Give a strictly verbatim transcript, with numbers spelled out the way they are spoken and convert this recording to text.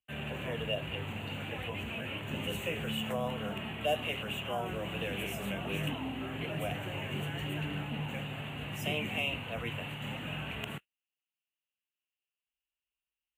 compared to that paper. This paper's stronger. That paper's stronger over there. This is weird. Get wet. Same paint, everything.